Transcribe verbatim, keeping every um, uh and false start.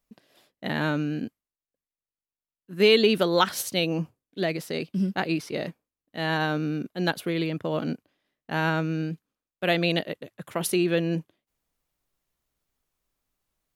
Um, they leave a lasting legacy mm-hmm. at E C A, um, and that's really important. Um, but I mean, across even